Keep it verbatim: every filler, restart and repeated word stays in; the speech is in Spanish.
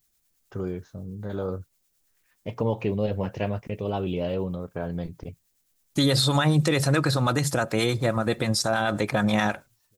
Trudy, son de los... Es como que uno demuestra más que todo la habilidad de uno realmente. Sí, esos son más interesantes porque son más de estrategia, más de pensar, de cranear.